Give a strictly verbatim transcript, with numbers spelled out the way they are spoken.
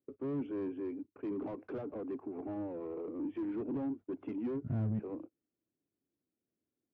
peu, j'ai, j'ai pris une grande claque en découvrant euh, Jules Jourdan de Tilieu. Ah oui. Sur,